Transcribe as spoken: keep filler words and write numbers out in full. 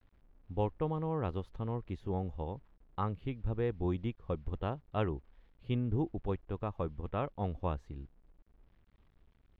বৰ্তমানৰ ৰাজস্থানৰ কিছু অংশ আংশিকভাৱে বৈদিক সভ্যতা আৰু সিন্ধু উপত্যকা সভ্যতাৰ অংশ আছিল।